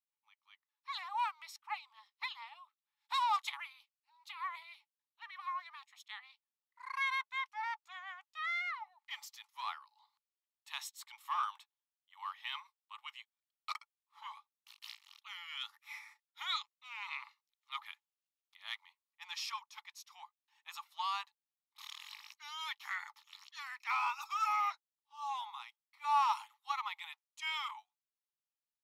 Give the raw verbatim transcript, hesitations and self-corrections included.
Like, like, hello, I'm Miss Kramer. Hello. Oh, Jerry. Jerry. Let me borrow your mattress, Jerry. Instant viral. Tests confirmed. You are him, but with you. Okay. Gag me. And the show took its tour. As a flawed... Oh my God. What am I gonna do?